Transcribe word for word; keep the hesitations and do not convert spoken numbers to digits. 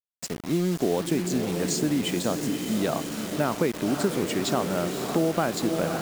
英国最知名的私立学校之一啊。那会读这所学校呢，多半是本